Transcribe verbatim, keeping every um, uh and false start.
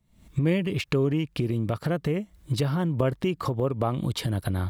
ᱢᱮᱰᱥᱴᱳᱨᱤ ᱠᱤᱨᱤᱧ ᱵᱟᱠᱷᱨᱟᱛᱮ ᱡᱟᱦᱟᱱ ᱵᱟᱹᱲᱛᱤ ᱠᱷᱚᱵᱚᱨ ᱵᱟᱝ ᱩᱪᱷᱟᱹᱱ ᱟᱠᱟᱱᱟ ᱾